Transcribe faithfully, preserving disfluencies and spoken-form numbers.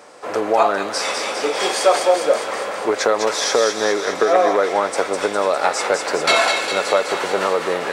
The wines, which are most Chardonnay and Burgundy white wines, have a vanilla aspect to them, and that's why I put the vanilla bean